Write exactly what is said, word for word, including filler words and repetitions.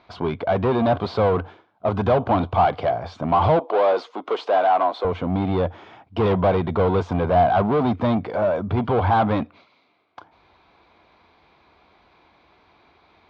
week, I did an episode of the Dope Ones podcast. And my hope was, if we push that out on social media, get everybody to go listen to that. I really think uh, people haven't